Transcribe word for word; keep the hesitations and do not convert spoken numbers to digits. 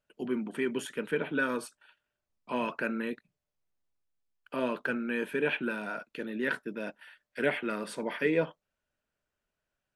اوبن بوفيه. بص كان في رحله. اه كان اه كان في رحله، كان اليخت ده رحله صباحيه.